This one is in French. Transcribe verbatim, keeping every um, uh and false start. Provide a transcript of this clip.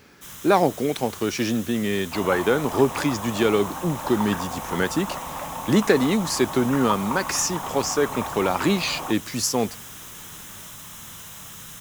La rencontre entre Xi Jinping et Joe Biden, reprise du dialogue ou comédie diplomatique. L'Italie, où s'est tenu un maxi-procès contre la riche et puissante